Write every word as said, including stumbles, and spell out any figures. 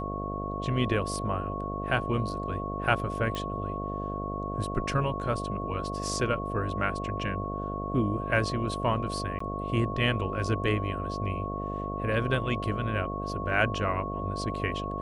Jimmie Dale smiled, half whimsically, half affectionately, whose paternal custom it was to sit up for his master Jim, who, as he was fond of saying, he had dandled as a baby on his knee, had evidently given it up as a bad job on this occasion.